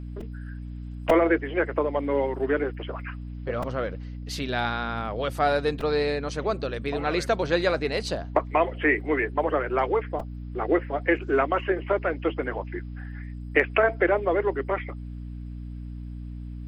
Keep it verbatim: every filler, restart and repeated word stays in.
todas las decisiones que está tomando Rubiales esta semana. Pero vamos a ver, si la UEFA dentro de no sé cuánto le pide vamos una lista, pues él ya la tiene hecha. Va, vamos, sí, muy bien. Vamos a ver, la UEFA, la UEFA es la más sensata en todo este negocio. Está esperando a ver lo que pasa.